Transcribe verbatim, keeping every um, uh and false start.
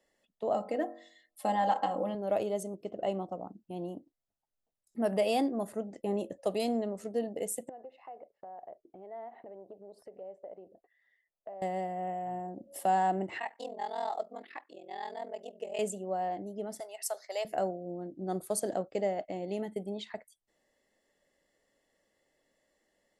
ضوء او كده. فانا لا اقول ان رايي لازم الكتب قايمه طبعا يعني. مبدئيا المفروض يعني الطبيعي ان المفروض الب- الست ما تجيبش حاجه، فهنا احنا بنجيب نص الجهاز تقريبا. آه، فمن حقي ان انا اضمن حقي يعني. انا انا لما اجيب جهازي ونيجي مثلا يحصل خلاف او ننفصل او كده، آه، ليه ما تدينيش حاجتي؟